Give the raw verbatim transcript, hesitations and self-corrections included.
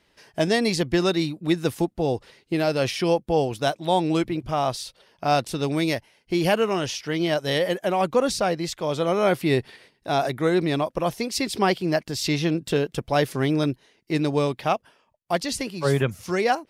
And then his ability with the football, you know, those short balls, that long looping pass uh, to the winger. He had it on a string out there. And, and I've got to say this, guys, and I don't know if you uh, agree with me or not, but I think since making that decision to, to play for England in the World Cup, I just think he's Freedom. freer.